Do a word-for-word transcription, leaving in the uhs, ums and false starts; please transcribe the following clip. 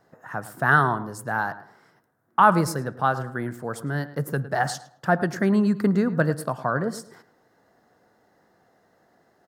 have found is that obviously the positive reinforcement, it's the best type of training you can do, but it's the hardest.